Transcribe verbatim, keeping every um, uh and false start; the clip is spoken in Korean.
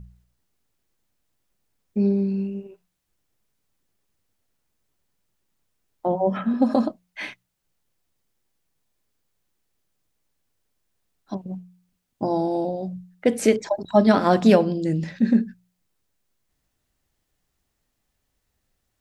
음, 어, 어, 어, 그치. 전, 전혀 악이 없는.